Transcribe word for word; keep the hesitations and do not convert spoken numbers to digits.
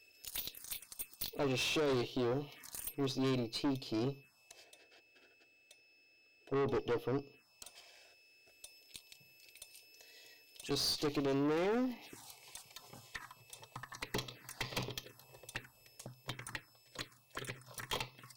I'll just show you here. Here's the A D T key. A little bit different. Just stick it in there.